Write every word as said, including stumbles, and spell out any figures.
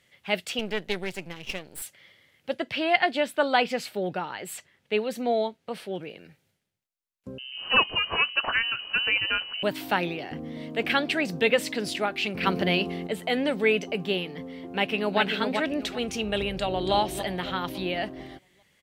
have tendered their resignations. But the pair are just the latest fall guys. There was more before them. With failure, the country's biggest construction company is in the red again, making a one hundred twenty million dollars loss in the half year,